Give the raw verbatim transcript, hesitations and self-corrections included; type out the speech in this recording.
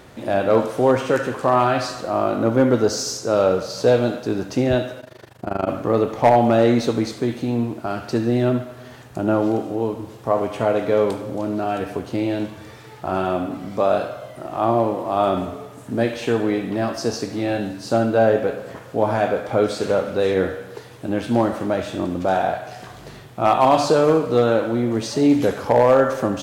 at Oak Forest Church of Christ, uh, November the uh, seventh to the tenth. Uh, Brother Paul Mays will be speaking uh, to them. I know we'll, we'll probably try to go one night if we can, um, but I'll um, make sure we announce this again Sunday, but we'll have it posted up there, and there's more information on the back. Uh, also, the, we received a card from